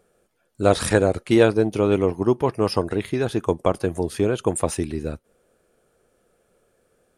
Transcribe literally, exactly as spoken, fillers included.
Las jerarquías dentro de los grupos no son rígidas y comparten funciones con facilidad.